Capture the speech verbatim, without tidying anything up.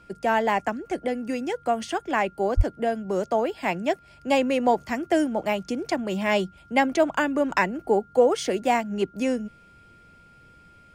được cho là tấm thực đơn duy nhất còn sót lại của thực đơn bữa tối hạng nhất ngày mười một tháng tư năm một nghìn chín trăm mười hai, nằm trong album ảnh của cố sử gia Nghiệp Dư.